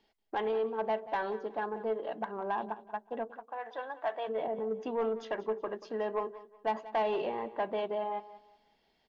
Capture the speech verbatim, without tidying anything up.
মানে mother tongue যেটা আমাদের বাংলা, বাংলাকে রক্ষা করার জন্য তাদের আহ, মানে জীবন উৎসর্গ করেছিল এবং রাস্তায় আহ, তাদের